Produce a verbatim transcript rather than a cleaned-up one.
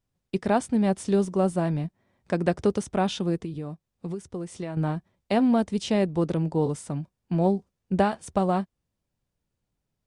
и красными от слез глазами, когда кто-то спрашивает ее, выспалась ли она, Эмма отвечает бодрым голосом, мол, да, спала.